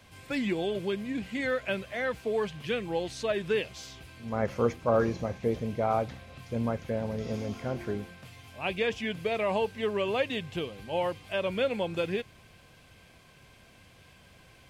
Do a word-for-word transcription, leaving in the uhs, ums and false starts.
feel when you hear an Air Force general say this? My first priority is my faith in God, then my family, and then country. I guess you'd better hope you're related to him, or at a minimum that his